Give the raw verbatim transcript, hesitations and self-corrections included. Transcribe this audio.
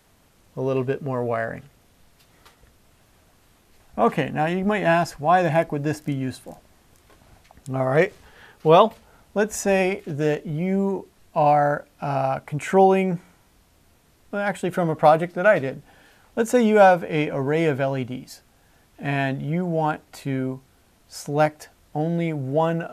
a little bit more wiring. Okay, now you might ask, why the heck would this be useful? All right, well, let's say that you are uh, controlling, well, actually from a project that I did. Let's say you have an array of L E Ds and you want to select only one